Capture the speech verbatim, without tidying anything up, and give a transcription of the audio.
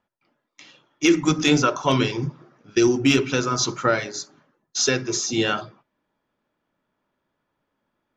If good things are coming, they will be a pleasant surprise, said the seer.